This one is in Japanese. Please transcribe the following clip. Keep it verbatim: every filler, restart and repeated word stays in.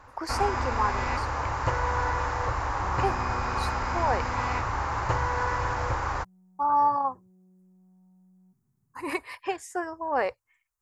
複線機もあるんですね。え、すごい。ああ。え、すごい。